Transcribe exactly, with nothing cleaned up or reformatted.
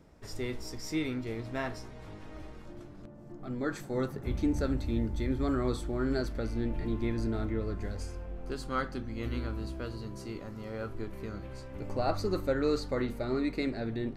States succeeding James Madison. On March fourth, eighteen seventeen, James Monroe was sworn in as president and he gave his inaugural address. This marked the beginning of his presidency and the era of good feelings. The collapse of the Federalist Party finally became evident